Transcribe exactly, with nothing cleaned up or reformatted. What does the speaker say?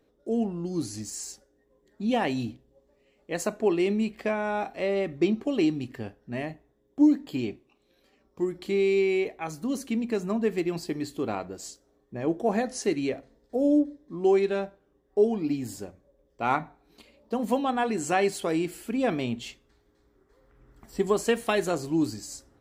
ou luzes? E aí? Essa polêmica é bem polêmica, né? Por quê? Porque as duas químicas não deveriam ser misturadas, né? O correto seria ou loira ou lisa, tá? Então vamos analisar isso aí friamente. Se você faz as luzes